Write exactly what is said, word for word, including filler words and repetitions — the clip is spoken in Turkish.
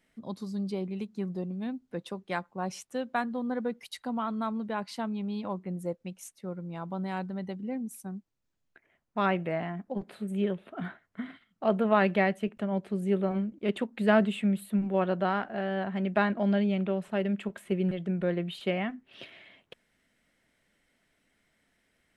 otuzuncu evlilik yıl dönümü böyle çok yaklaştı. Ben de onlara böyle küçük ama anlamlı bir akşam yemeği organize etmek istiyorum ya. Bana yardım edebilir misin? Vay be, otuz yıl. Adı var gerçekten otuz yılın. Ya çok güzel düşünmüşsün bu arada. Ee, hani ben onların yerinde olsaydım çok sevinirdim böyle bir şeye.